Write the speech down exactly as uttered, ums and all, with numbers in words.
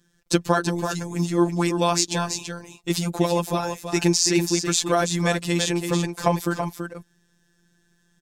to partner with you in your weight loss journey. If you qualify, they can safely prescribe you medication from the comfort of